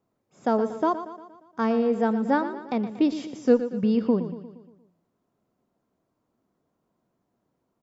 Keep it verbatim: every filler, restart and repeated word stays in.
Soursop, air zam zam, and fish soup bee hoon.